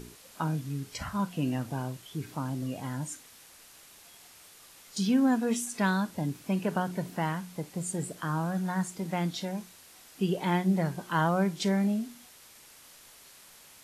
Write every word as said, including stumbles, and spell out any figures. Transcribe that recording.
are you talking about?" he finally asked. "Do you ever stop and think about the fact that this is our last adventure, the end of our journey?"